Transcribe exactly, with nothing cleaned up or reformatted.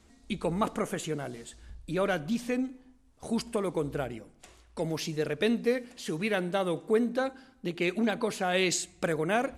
y con más profesionales. Y ahora dicen justo lo contrario, como si de repente se hubieran dado cuenta de que una cosa es pregonar